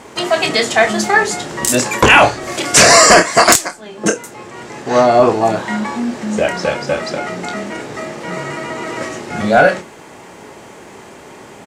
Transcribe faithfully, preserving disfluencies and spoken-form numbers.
Can you fucking discharge this first? This. Ow! Wow, a lot of. Step, step, step, step. You got it?